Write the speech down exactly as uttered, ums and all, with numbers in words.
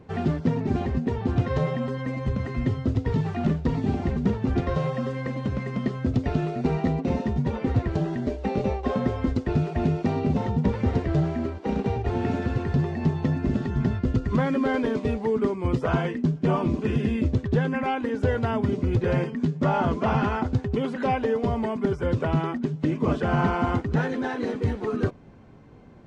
Many, many people do mosaic, don't be. Generally say now we be dead. Baba, musically one more percent. Many, many people do